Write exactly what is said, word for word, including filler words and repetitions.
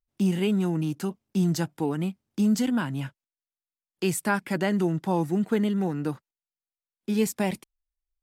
in Regno Unito, in Giappone, in Germania. E sta accadendo un po' ovunque nel mondo. Gli esperti